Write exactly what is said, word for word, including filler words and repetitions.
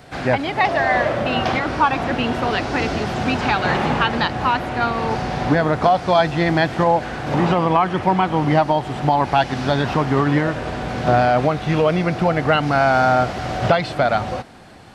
Yes. And you guys are being, your products are being sold at quite a few retailers. You have them at Costco. We have it at Costco, I G A, Metro. These are the larger formats, but we have also smaller packages, as I showed you earlier. Uh, one kilo and even two hundred gram uh, diced feta.